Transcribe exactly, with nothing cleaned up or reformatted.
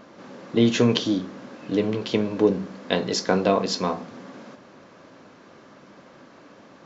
Lee Choon Kee, Lim Kim Boon and Iskandar Ismail